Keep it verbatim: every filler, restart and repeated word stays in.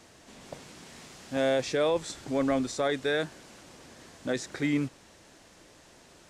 uh, shelves, one round the side there. Nice clean